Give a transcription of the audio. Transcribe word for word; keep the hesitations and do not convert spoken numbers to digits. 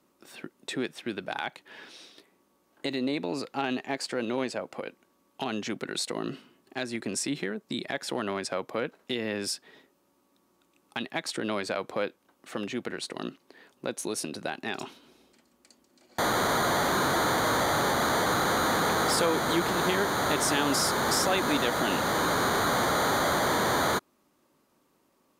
th to it through the back. It enables an extra noise output on Jupiter Storm. As you can see here, the X O R noise output is an extra noise output from Jupiter Storm. Let's listen to that now. So you can hear it sounds slightly different.